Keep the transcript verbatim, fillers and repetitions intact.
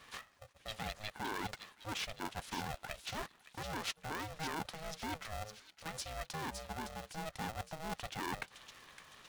Once he returns, he was the theater with the water jug.